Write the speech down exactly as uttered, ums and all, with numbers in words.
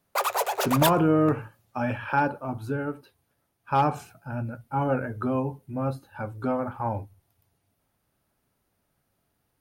The mother I had observed half an hour ago must have gone home.